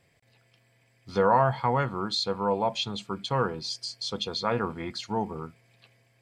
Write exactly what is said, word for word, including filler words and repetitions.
There are however several options for tourists, such as Ytterviks rover.